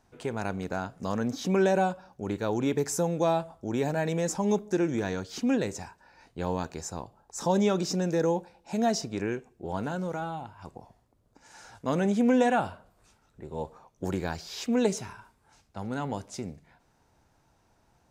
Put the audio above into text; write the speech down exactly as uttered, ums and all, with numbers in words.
이렇게 말합니다. 너는 힘을 내라. 우리가 우리 백성과 우리 하나님의 성읍들을 위하여 힘을 내자. 여호와께서 선히 여기시는 대로 행하시기를 원하노라 하고, 너는 힘을 내라. 그리고 우리가 힘을 내자. 너무나 멋진